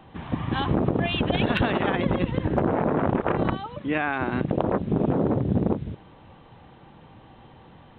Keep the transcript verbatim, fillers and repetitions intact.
Oh, freezing? Yeah, it is. Cold? Yeah.